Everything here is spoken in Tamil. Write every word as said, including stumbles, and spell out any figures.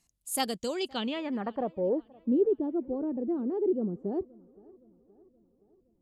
சக தோழிக்கு அநியாயம் நடக்கிறப்போ நீதிக்காக போராடுறது அநாகரிகமா சார்?